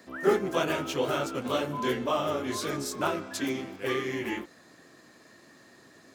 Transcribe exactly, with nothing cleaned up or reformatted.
Prudent Financial has been lending money since nineteen eighty.